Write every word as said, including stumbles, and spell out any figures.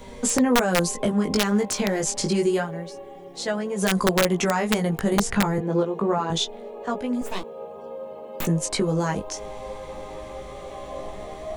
Wilson arose and went down the terrace to do the honors, showing his uncle where to drive in and put his car in the little garage, helping his license to alight.